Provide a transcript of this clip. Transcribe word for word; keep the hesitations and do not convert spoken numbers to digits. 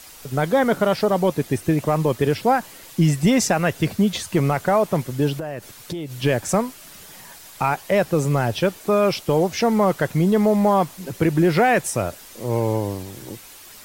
Ногами хорошо работает, из тэквондо перешла. И здесь она техническим нокаутом побеждает Кейт Джексон. А это значит, что, в общем, как минимум приближается